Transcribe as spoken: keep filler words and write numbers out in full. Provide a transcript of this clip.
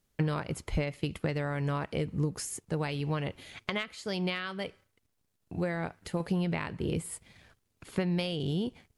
or not it's perfect, whether or not it looks the way you want it. And actually, now that we're talking about this, for me,